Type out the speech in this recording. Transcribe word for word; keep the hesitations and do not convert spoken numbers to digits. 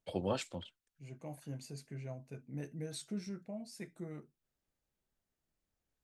Trop bras, je pense. Je confirme, c'est ce que j'ai en tête. Mais, mais ce que je pense, c'est que